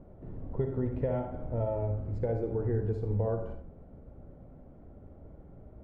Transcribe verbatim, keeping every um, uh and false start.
Quick recap, uh, these guys that were here disembarked